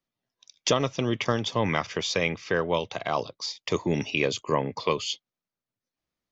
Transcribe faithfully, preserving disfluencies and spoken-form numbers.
Jonathan returns home after saying farewell to Alex, to whom he has grown close.